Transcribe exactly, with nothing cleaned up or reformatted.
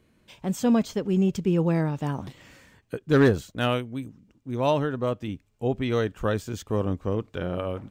And so much that we need to be aware of, Alan. Uh, there is. Now, we, we've all heard about the opioid crisis, quote unquote. Uh,